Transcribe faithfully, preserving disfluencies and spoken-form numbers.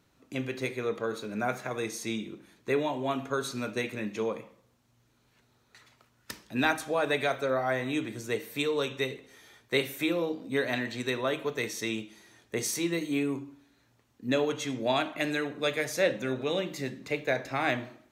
in particular person, and that's how they see you. They want one person that they can enjoy. And that's why they got their eye on you, because they feel like they, they feel your energy. They like what they see. They see that you know what you want, and they're, like I said, they're willing to take that time